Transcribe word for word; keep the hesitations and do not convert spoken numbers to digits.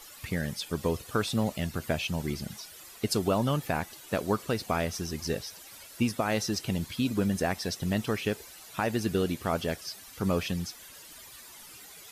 appearance for both personal and professional reasons. It's a well-known fact that workplace biases exist. These biases can impede women's access to mentorship, high-visibility projects, promotions,